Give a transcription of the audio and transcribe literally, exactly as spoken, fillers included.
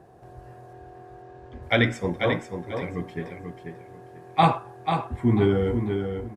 Alexandrin, Alexandrin, interloqué, interloqué. Ah, ah, vous ne, vous ne...